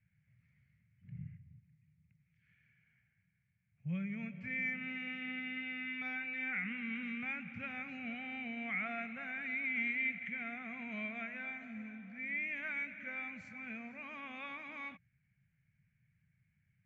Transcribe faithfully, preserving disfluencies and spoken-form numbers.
ويتم نعمته عليك ويهديك صراطا